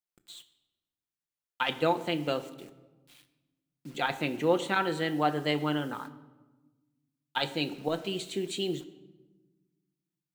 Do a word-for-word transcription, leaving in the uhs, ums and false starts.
I don't think both do. I think Georgetown is in whether they win or not. I think what these two teams